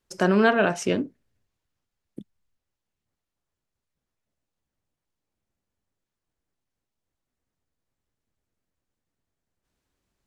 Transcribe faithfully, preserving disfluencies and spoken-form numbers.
está en una relación.